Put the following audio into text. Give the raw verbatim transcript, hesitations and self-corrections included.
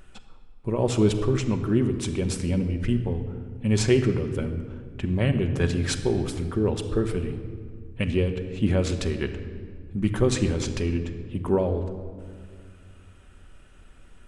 but also his personal grievance against the enemy people and his hatred of them demanded that he expose the girl's perfidy. And yet he hesitated, and because he hesitated, he growled.